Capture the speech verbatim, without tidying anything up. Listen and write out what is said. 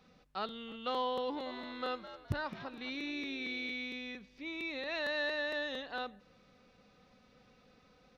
اللهم افتح لي في أب